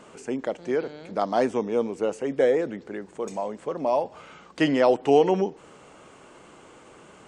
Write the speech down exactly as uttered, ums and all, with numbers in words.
sem carteira, uhum. que dá mais ou menos essa ideia do emprego formal e informal. Quem é autônomo